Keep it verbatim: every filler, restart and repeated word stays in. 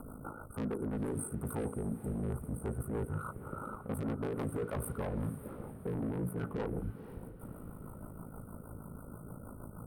van de Indonesische bevolking in negentien zesenveertig om van het Nederlandswerk af te komen en ineens herkomen.